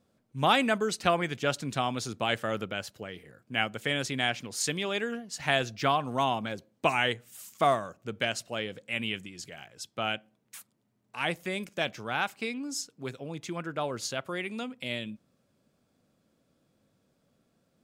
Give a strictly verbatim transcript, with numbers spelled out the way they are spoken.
My numbers tell me that Justin Thomas is by far the best play here. Now, the Fantasy National Simulator has John Rahm as by far the best play of any of these guys. But I think that DraftKings, with only two hundred dollars separating them, and